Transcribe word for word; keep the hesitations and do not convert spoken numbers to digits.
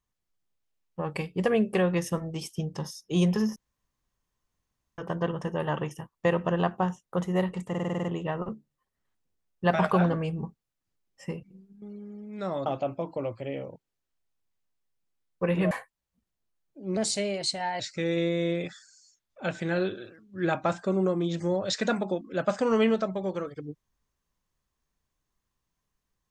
Ok, yo también creo que son distintos. Y entonces, no tanto el concepto de la risa. Pero para la paz, ¿consideras que está ligado? La paz con ¿Para? uno mismo. Sí. Mm, No, no, tampoco lo creo. Por ejemplo, No, no sé, o sea, es que al final la paz con uno mismo, es que tampoco, la paz con uno mismo tampoco creo que